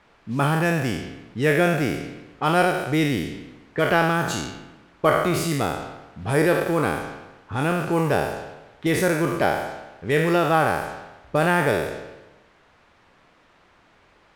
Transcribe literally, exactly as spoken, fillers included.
Mahanandi, Yaganti, अनरबेली, Katamanchi, Pattiseema, Bhairavakona, Hanamkonda, Kesaragutta, Vemulawada, Panagal,